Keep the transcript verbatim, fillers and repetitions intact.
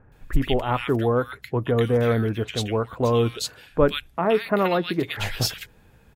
people after work will go there and they're just in work clothes. But I kind of like to get dressed up.